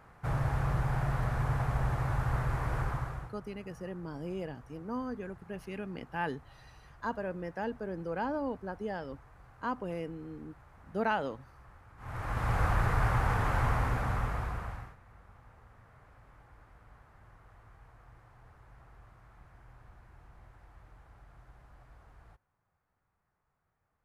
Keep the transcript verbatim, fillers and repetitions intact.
Tiene que ser en madera. Tie no, yo lo que prefiero en metal. Ah, pero en metal, ¿pero en dorado o plateado? Ah, pues en dorado.